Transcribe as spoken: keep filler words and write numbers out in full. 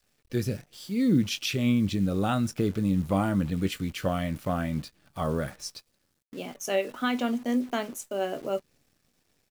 there's a huge change in the landscape and the environment in which we try and find our rest. Yeah. So hi, Jonathan. Thanks for welcoming.